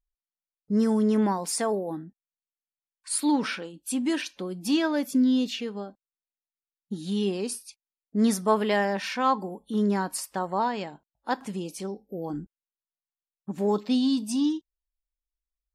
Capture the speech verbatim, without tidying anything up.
Не унимался он. Слушай, тебе что, делать нечего? Есть, не сбавляя шагу и не отставая, ответил он. Вот и иди.